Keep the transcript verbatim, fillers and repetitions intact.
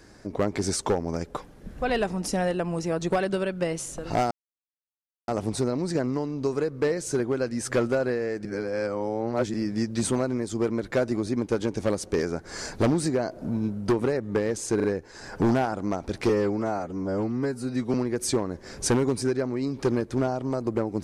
Comunque anche se scomoda, ecco. Qual è la funzione della musica oggi? Quale dovrebbe essere? Ah, la funzione della musica non dovrebbe essere quella di scaldare di, di, di, di suonare nei supermercati così mentre la gente fa la spesa. La musica dovrebbe essere un'arma, perché è un'arma, è un mezzo di comunicazione. Se noi consideriamo internet un'arma, dobbiamo considerare